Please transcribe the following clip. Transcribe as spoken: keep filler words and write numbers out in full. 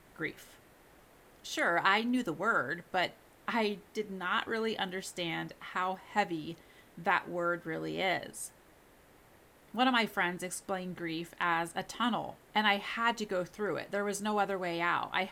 grief. Sure, I knew the word, but I did not really understand how heavy that word really is. One of my friends explained grief as a tunnel, and I had to go through it. There was no other way out. I